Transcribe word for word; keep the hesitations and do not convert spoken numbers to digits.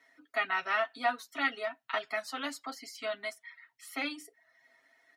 Canadá y Australia alcanzó las posiciones seis